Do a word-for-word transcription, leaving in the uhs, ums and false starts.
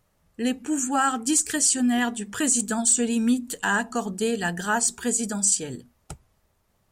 Les pouvoirs discrétionnaires du président se limitent à accorder la grâce présidentielle.